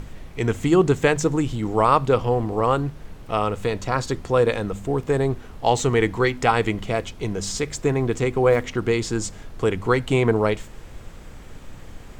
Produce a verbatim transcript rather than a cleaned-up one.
In the field defensively, he robbed a home run uh, on a fantastic play to end the fourth inning. Also made a great diving catch in the sixth inning to take away extra bases. Played a great game in right field.